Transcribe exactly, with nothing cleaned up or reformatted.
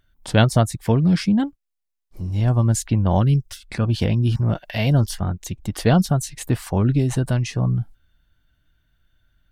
zweiundzwanzig Folgen erschienen. Ja, wenn man es genau nimmt, glaube ich eigentlich nur einundzwanzig. Die zweiundzwanzigste Folge ist ja dann schon